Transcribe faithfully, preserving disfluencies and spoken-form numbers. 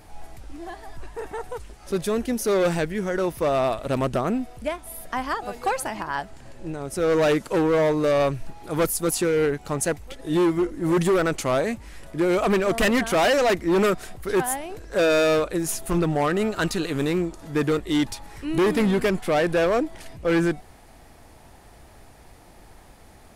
So Joan Kim, so have you heard of uh, Ramadan? Yes, I have. Of course I have. No, so like overall, uh, what's what's your concept? You would you wanna try? I mean, oh, can you try? Like you know, try? it's uh, it's from the morning until evening. They don't eat. Mm. Do you think you can try that one, or is it?